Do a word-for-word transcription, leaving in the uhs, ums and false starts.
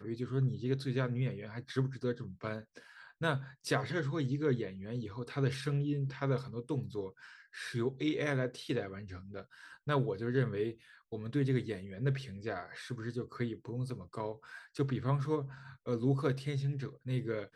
虑，就是说你这个最佳女演员还值不值得这么颁？那假设说一个演员以后他的声音、他的很多动作是由 A I 来替代完成的，那我就认为我们对这个演员的评价是不是就可以不用这么高？就比方说，呃，卢克天行者那个